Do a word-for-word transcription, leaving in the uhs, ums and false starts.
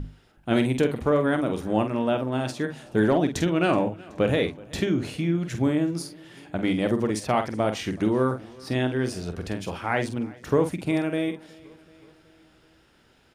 I mean, he took a program that was one and eleven last year. They're only two and oh, but hey, two huge wins. I mean, everybody's talking about Shedeur Sanders as a potential Heisman Trophy candidate.